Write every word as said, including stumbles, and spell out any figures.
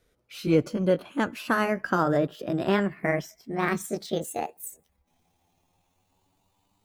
She attended Hampshire College in Amherst, Massachusetts.